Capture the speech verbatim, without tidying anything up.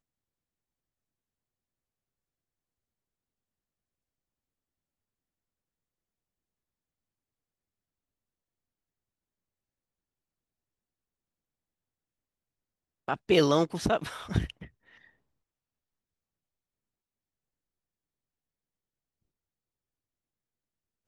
Papelão com sabão.